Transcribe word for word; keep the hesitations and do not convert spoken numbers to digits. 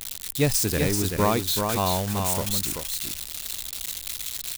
Yesterday, Yesterday was bright, was bright calm, calm and frosty. And frosty.